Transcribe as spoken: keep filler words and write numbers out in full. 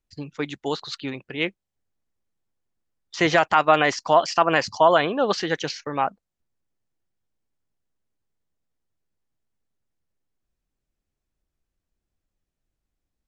Sim, foi depois que conseguiu o emprego. Você já estava na escola, estava na escola ainda ou você já tinha se formado?